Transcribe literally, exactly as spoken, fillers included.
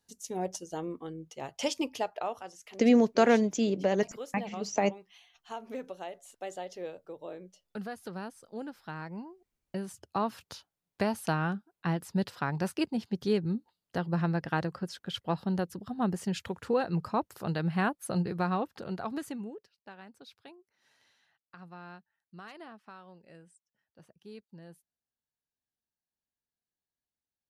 sitzen wir heute zusammen und ja, Technik klappt auch. Also es kann vi مضطرة ان انتي بقى لازم معاكي فلوس ساعتها. Haben wir bereits beiseite geräumt. Und weißt du was? Ohne Fragen ist oft besser als mit Fragen. Das geht nicht mit jedem. Darüber haben wir gerade kurz gesprochen. Dazu braucht man ein bisschen Struktur im Kopf und im Herz und überhaupt und auch ein bisschen Mut, da reinzuspringen. Aber meine Erfahrung ist, das Ergebnis